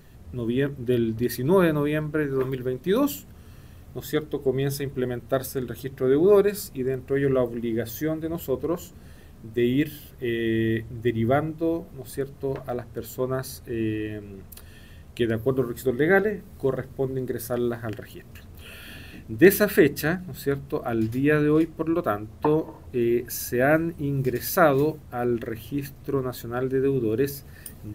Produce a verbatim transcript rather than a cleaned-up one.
del diecinueve de noviembre de dos mil veintidós, ¿no es cierto?, comienza a implementarse el registro de deudores y dentro de ello la obligación de nosotros de ir eh, derivando, ¿no es cierto?, a las personas eh, que de acuerdo a los requisitos legales corresponde ingresarlas al registro. De esa fecha, ¿no es cierto?, al día de hoy, por lo tanto, eh, se han ingresado al Registro Nacional de Deudores